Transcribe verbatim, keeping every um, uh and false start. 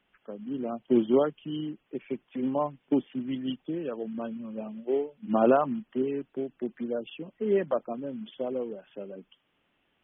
kabila tozwaki effectivement possibilité ya komanyo yango malamu te po population eyeba quand même mosala oyo asalaki